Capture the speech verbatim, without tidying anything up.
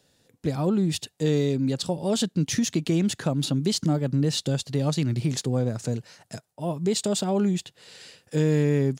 blev aflyst. Øh, jeg tror også, at den tyske Gamescom, som vist nok er den næststørste, det er også en af de helt store i hvert fald, er og vist også aflyst. Øh,